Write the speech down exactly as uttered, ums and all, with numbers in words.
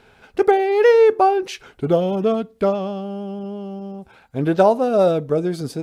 The Brady Bunch. Da da da da. And did all the brothers and sisters